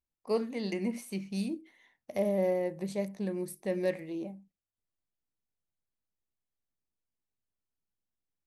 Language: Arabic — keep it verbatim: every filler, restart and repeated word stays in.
كل اللي نفسي فيه آه بشكل مستمر يعني.